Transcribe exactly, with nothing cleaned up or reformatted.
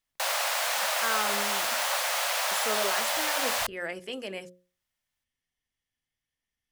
Um, so the last time I was here, I think, and if